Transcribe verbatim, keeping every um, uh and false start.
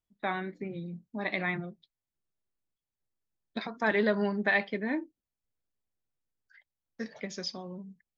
فعندي ورق العنب، بحط عليه ليمون بقى كده، تفكس ان شاء الله.